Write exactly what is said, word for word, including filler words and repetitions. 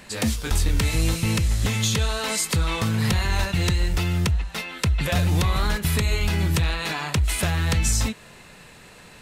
But to me, you just don't have it, that one thing that I fancy.